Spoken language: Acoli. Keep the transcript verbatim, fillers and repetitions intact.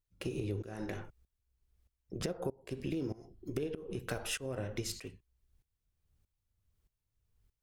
ki i Uganda. Jacob Kiplimo bedo i Kapchorwa District.